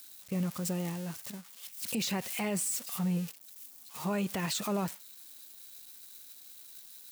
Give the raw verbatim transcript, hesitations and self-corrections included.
kapjanak az ajánlatra. És hát ez, ami hajtás alatt